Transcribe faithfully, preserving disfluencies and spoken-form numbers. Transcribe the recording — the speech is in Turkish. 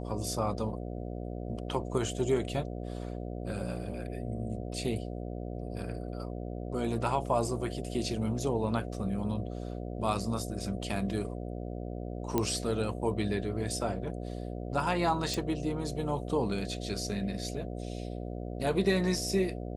halı sahada top koşturuyorken e, şey e, böyle daha fazla vakit geçirmemize olanak tanıyor. Onun bazı nasıl desem kendi kursları, hobileri vesaire. Daha iyi anlaşabildiğimiz bir nokta oluyor açıkçası Enes'le. Ya bir de Enes'i